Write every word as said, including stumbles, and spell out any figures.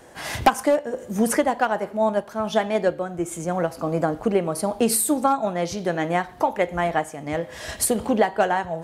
Parce que euh, vous serez d'accord avec moi, on ne prend jamais de bonnes décisions lorsqu'on est dans le coup de l'émotion et souvent on agit de manière complètement irrationnelle. Sur le coup de la colère, on,